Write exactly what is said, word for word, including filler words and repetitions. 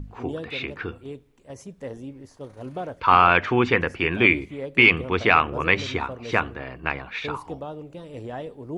苦的时刻。它出现的频率并不像我们想象的那样少。